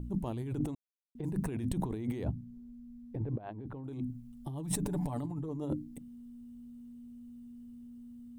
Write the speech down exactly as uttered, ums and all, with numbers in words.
പലയിടത്തും എൻ്റെ ക്രെഡിറ്റ് കുറയുകയാണ്. എൻ്റെ ബാങ്ക് അക്കൗണ്ടിൽ ആവശ്യത്തിന് പണമുണ്ടോ എന്ന്